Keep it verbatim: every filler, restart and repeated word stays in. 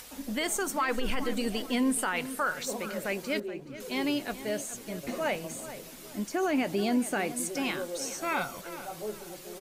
This is why we had to do the inside first, because I didn't put any of this in place until I had the inside stamped. So